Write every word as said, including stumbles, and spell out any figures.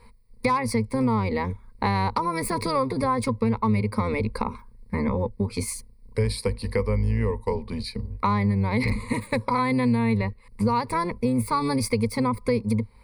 Gerçekten öyle. Ee, ama mesela Toronto daha çok böyle Amerika Amerika. Yani o bu his. beş dakikada New York olduğu için. Aynen öyle. Aynen öyle. Zaten insanlar işte geçen hafta gidip